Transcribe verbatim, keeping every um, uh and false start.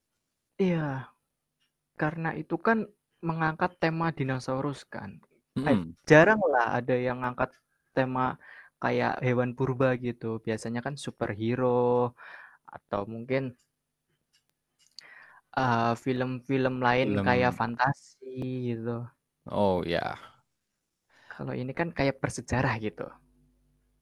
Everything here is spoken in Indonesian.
Iya, karena itu kan mengangkat tema dinosaurus kan. Eh, Mhm. jarang lah ada yang ngangkat tema kayak hewan purba gitu. Biasanya kan superhero atau mungkin uh, film-film lain kayak Film. fantasi gitu. Oh ya. Kalau ini kan kayak bersejarah gitu.